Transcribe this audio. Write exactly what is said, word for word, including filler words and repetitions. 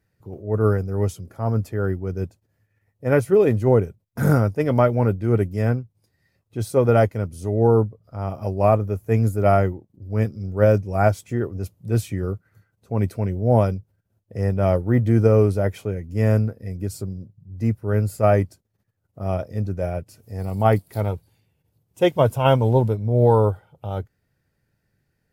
order, and there was some commentary with it, and I just really enjoyed it. I think I might want to do it again, just so that I can absorb uh, a lot of the things that I went and read last year, this this year, twenty twenty-one, and uh, redo those actually again and get some deeper insight uh, into that. And I might kind of take my time a little bit more. Uh,